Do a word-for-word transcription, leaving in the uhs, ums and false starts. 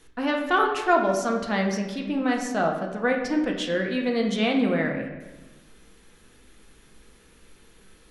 I have found trouble sometimes in keeping myself at the right temperature, even in January.